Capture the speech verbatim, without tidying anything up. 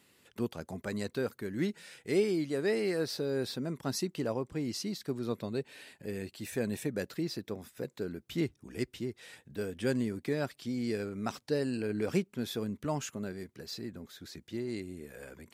d'autres accompagnateurs que lui. Et il y avait ce, ce même principe qu'il a repris ici, ce que vous entendez, euh, qui fait un effet batterie, c'est en fait le pied, ou les pieds de John Lee Hooker qui euh, martèle le rythme sur une planche qu'on avait placée donc sous ses pieds et euh, avec